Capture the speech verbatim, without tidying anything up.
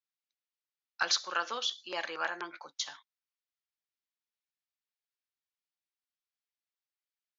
Els corredors hi arribaren en cotxe.